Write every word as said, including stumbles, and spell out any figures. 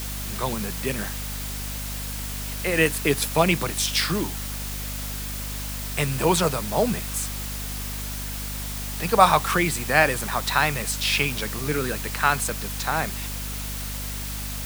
I'm going to dinner. And it's, it's funny, but it's true. And those are the moments. Think about how crazy that is and how time has changed, like literally like the concept of time.